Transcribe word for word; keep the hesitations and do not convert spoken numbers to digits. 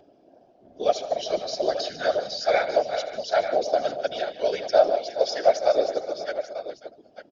Les persones seleccionades seran les responsables de mantenir actualitzades les seves dades de contacte.